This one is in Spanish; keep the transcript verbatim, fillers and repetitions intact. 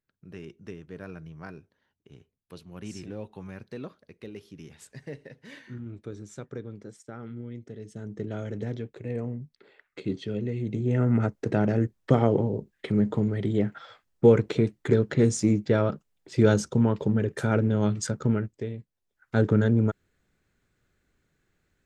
de, de ver al animal eh, pues morir y Sí. luego comértelo, eh, ¿qué elegirías? Mm, Pues esta pregunta está muy interesante. La verdad, yo creo que yo elegiría matar al pavo que me comería, porque creo que si ya, si vas como a comer carne o vas a comerte algún animal,